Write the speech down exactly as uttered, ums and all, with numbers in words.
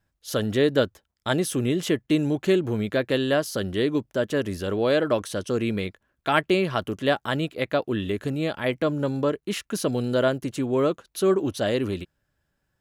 संजय दत्त, आनी सुनील शेट्टीन मुखेल भुमिका केल्ल्या संजय गुप्ताच्या रिझर्वोयर डॉग्साचो रिमेक, कांटे हातूंतल्या आनीक एका उल्लेखनीय आयटम नंबर इश्क समुंदरान तिची वळख चड उंचायेर व्हेली.